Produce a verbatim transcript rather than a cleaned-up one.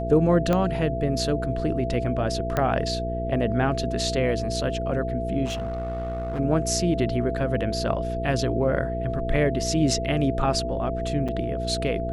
Though Mordaunt had been so completely taken by surprise, and had mounted the stairs in such utter confusion, when once seated he recovered himself, as it were, and prepared to seize any possible opportunity of escape.